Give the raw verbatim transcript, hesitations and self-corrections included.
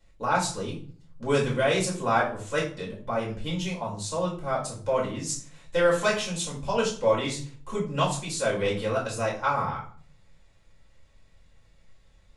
Lastly, were the rays of light reflected by impinging on the solid parts of bodies, their reflections from polished bodies could not be so regular as they are.